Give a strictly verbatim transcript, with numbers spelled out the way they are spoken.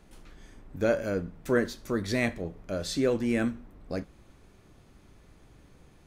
The uh, for for example, uh, C L D M, like